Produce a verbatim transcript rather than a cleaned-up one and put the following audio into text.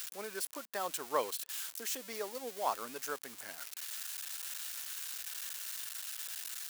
When it is put down to roast, there should be a little water in the dripping pan.